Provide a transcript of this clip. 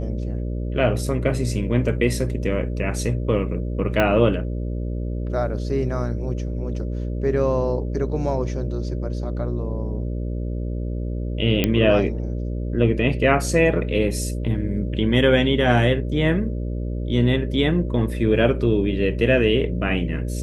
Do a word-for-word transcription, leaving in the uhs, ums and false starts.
Claro, son casi cincuenta pesos que te, te haces por, por cada dólar. Claro, sí, no, es mucho, es mucho. Pero, pero ¿cómo hago yo entonces para sacarlo Eh, por Mira, Binance? lo que tenés que hacer es em, primero venir a R T M y en R T M configurar tu billetera de Binance.